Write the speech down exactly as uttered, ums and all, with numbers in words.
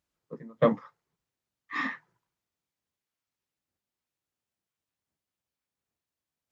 haciendo trampa.